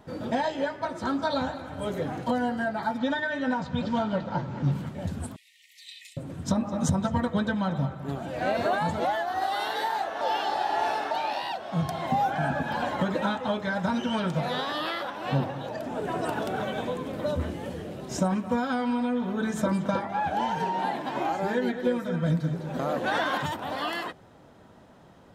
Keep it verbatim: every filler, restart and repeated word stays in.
ఏం పని సంతలా అది వినగానే నా స్పీచ్ మొదలు పెడతా. సంత పాట కొంచెం మాడతా. ఓకే దానికి మొదలుతా. సంత మన ఊరి సంత సేమ్ ఇట్లే ఉంటుంది భయంకర.